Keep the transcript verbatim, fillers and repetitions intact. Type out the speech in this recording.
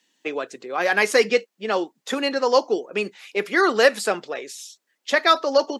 what to do. I, and I say, get, you know, tune into the local. I mean, if you live someplace, check out the local